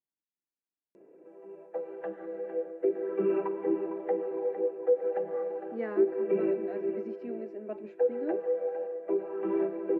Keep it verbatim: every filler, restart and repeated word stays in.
Ja, kann machen. Also die Besichtigung ist in Bad Springer.